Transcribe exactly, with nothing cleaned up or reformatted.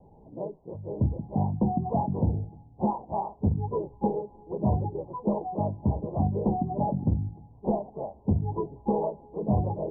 Make your fingers clap, crackle, pop, pop, push, push. We know the different show, plus handle our business. Stress, stress, we destroy, we know the